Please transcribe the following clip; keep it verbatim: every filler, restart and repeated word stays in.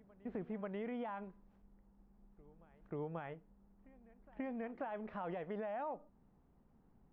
หนังสือพิมพ์วันนี้หรือยังรู้ไหมรู้ไหมเรื่องนั้นกลายเป็นข่าวใหญ่ไปแล้ว